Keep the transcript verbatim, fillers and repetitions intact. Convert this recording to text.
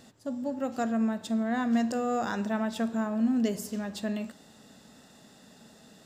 सब प्रकार माछ मिले। आमे तो आंध्रा माछ खाऊनु, देसी माछ नहीं।